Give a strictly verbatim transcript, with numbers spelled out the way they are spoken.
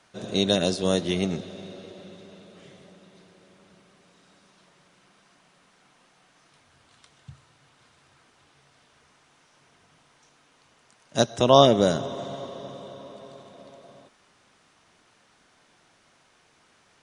إلى أزواجهن. أترابا